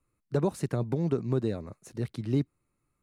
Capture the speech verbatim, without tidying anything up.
D'abord, c'est un Bond moderne, c'est-à-dire qu'il est